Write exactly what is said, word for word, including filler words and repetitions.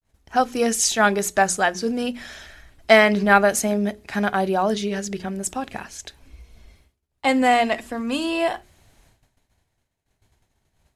healthiest, strongest, best lives with me. And now that same kind of ideology has become this podcast. And then for me,